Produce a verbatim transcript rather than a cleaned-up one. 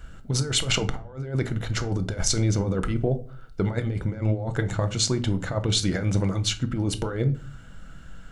Was there a special power there that could control the destinies of other people, that might make men walk unconsciously to accomplish the ends of an unscrupulous brain?